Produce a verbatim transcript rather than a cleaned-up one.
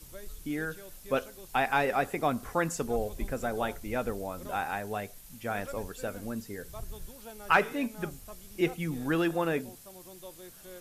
here, but I, I, I think on principle, because I like the other one, I, I like Giants over seven wins here. I think the, if you really want to